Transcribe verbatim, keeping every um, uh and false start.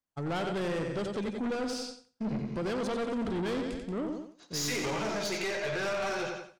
hablar de dos películas. Podríamos hablar de un remake, ¿no? Sí, vamos a hacer, si quieres, en vez de hablar de